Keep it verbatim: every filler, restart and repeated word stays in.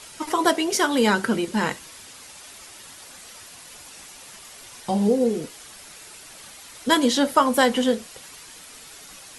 放在冰箱里啊，可丽派。哦，那你是放在就是